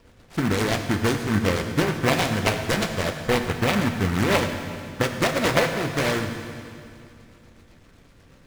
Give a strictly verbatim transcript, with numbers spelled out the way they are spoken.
Two-day accusations are still strong about Democrats' poor performance in New York, but Governor Hochul says